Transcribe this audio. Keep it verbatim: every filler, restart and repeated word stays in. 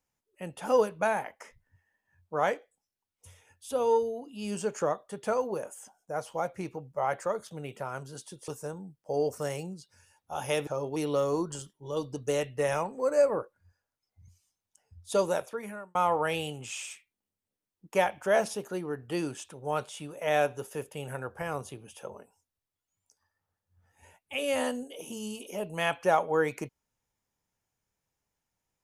and tow it back, right? So you use a truck to tow with. That's why people buy trucks many times, is to tow with them, pull things, uh, heavy tow loads, load the bed down, whatever. So that three hundred mile range got drastically reduced once you add the fifteen hundred pounds he was towing. And he had mapped out where he could